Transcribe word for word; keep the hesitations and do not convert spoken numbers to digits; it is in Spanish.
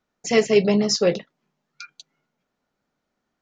Cesar y Venezuela.